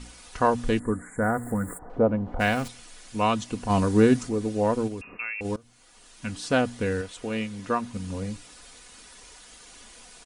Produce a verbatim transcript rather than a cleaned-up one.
tar-papered shack went scudding past, lodged upon a ridge where the water was lower, and sat there swaying drunkenly.